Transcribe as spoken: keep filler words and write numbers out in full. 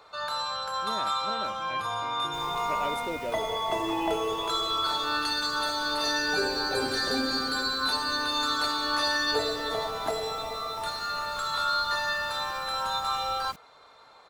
Yeah, I don't know. I, but I would still go with